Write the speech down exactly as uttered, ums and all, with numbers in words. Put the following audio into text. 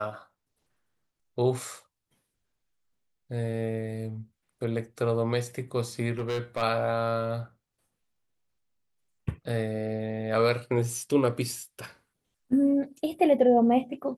Ah, uf. Eh, Tu electrodoméstico sirve para... eh, a ver, necesito una pista. Mm, Este electrodoméstico